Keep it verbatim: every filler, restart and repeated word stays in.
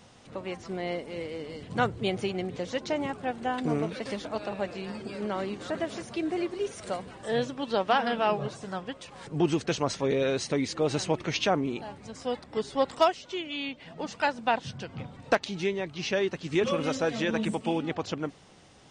Powiedzmy, no między innymi te życzenia, prawda, no bo przecież o to chodzi, no i przede wszystkim byli blisko. Z Budzowa, Ewa Augustynowicz. Budzów też ma swoje stoisko ze słodkościami. Tak, ze słodko, słodkości i uszka z barszczykiem. Taki dzień jak dzisiaj, taki wieczór w zasadzie, takie popołudnie potrzebne